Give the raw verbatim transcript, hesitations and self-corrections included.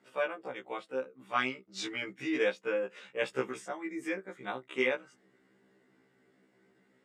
Feira, António Costa vem desmentir esta, esta versão e dizer que, afinal, quer